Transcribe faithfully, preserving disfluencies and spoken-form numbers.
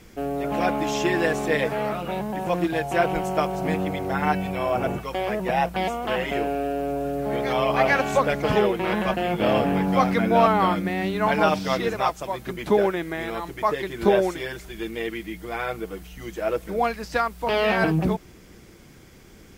You cut the shit, I say. The fucking Led Zeppelin stuff is making me mad, you know. I have to go for my gap and spray you. You know, I got a fucking tune, man. Fucking love, my fucking moron, man. You don't know shit about fucking tuning, man. You know, I'm to be fucking taken tuning. Less seriously than maybe the gland of a huge elephant. You wanted to sound fucking out of tune.